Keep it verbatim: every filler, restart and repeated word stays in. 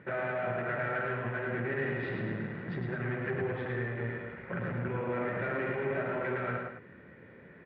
La declarada de los años que viene, sinceramente, pues, eh, por ejemplo, lamentar mi cuenta, no que la